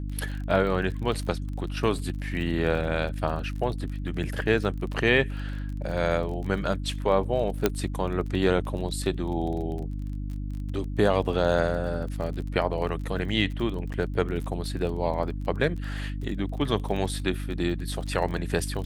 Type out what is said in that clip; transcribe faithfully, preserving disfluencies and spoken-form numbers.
Ah, euh, honnêtement, il se passe beaucoup de choses depuis, euh, enfin, je pense depuis deux mille treize à peu près, euh, ou même un petit peu avant. En fait, c'est quand le pays a commencé de, de perdre, euh, enfin, de perdre l'économie et tout. Donc, le peuple a commencé d'avoir des problèmes. Et du coup, ils ont commencé de, f- de, de sortir en manifestation